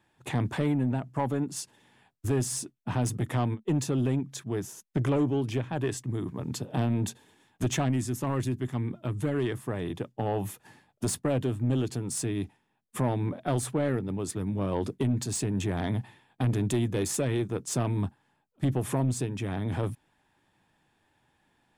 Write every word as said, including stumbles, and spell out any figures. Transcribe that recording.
campaign in that province. This has become interlinked with the global jihadist movement, and the Chinese authorities become uh, very afraid of the spread of militancy from elsewhere in the Muslim world into Xinjiang. And indeed, they say that some people from Xinjiang have